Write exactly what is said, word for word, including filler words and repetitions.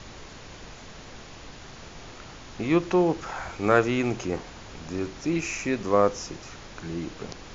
ютуб новинки две тысячи двадцать клипы